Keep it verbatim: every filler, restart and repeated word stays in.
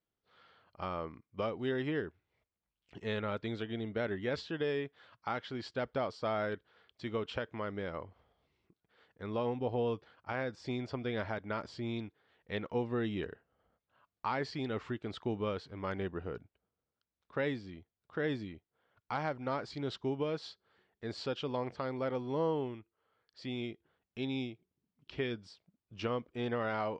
Um, but we are here, and uh, things are getting better. Yesterday, I actually stepped outside to go check my mail, and lo and behold, I had seen something I had not seen in over a year. I seen a freaking school bus in my neighborhood. Crazy, crazy. I have not seen a school bus in such a long time, let alone see any kids jump in or out